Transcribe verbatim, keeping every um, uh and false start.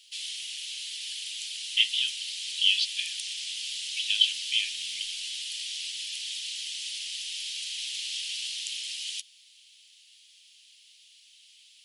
Eh bien, dit Esther, viens souper à minuit.